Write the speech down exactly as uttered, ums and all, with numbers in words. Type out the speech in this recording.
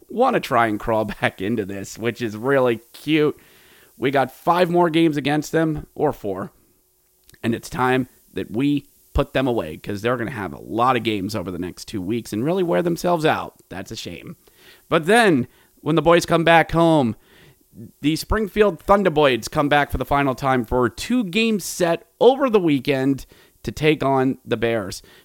want to try and crawl back into this, which is really cute. We got five more games against them, or four, and it's time that we put them away because they're going to have a lot of games over the next two weeks and really wear themselves out. That's a shame. But then, when the boys come back home, the Springfield Thunderboys come back for the final time for a two-game set over the weekend to take on the Bears.